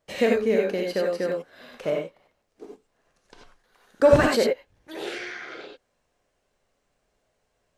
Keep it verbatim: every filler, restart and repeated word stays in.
Okay, okay, okay, chill, chill. Okay. Go fetch it!